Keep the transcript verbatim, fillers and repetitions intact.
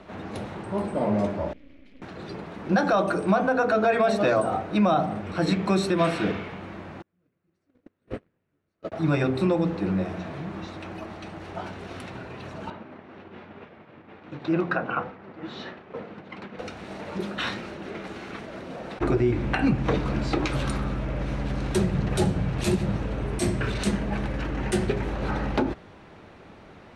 なんか真ん中かかりましたよ。今端っこしてます。今よっつ残ってるね。いけるかな。ここでいい。うん、